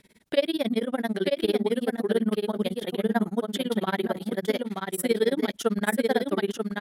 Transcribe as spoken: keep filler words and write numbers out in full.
பெரிய நிறுவனங்களுக்கு நிறுவன தொழில்நுட்ப முற்றிலும் மாறி வருகிறது. சிறு மற்றும் நடுத்தர தொழில்